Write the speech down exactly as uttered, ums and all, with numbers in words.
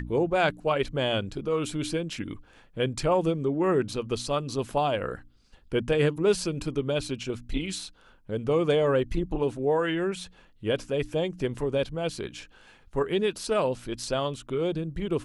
Go back, white man, to those who sent you, and tell them the words of the sons of fire, that they have listened to the message of peace, and though they are a people of warriors, yet they thank them for that message. For in itself it sounds good and beautiful.